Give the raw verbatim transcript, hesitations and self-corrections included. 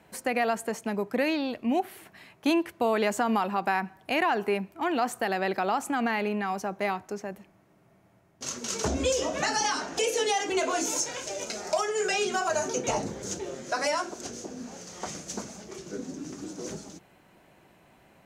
tegelastest nagu Krõll, Muhv, Kingpool ja Sammalhabe. Eraldi on lastele veel ka Lasnamäe linnaosa peatused. Nii, väga hea. Kes on järgmine poiss? On meil vabatahtlikke. Väga hea.